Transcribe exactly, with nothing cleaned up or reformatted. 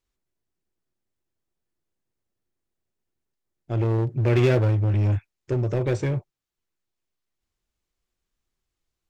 Hello. बढ़िया भाई बढ़िया। तुम बताओ कैसे हो।